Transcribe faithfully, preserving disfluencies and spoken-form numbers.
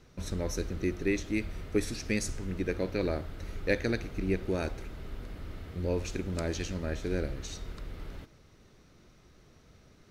Constitucional setenta e três, que foi suspensa por medida cautelar. É aquela que cria quatro novos tribunais regionais federais.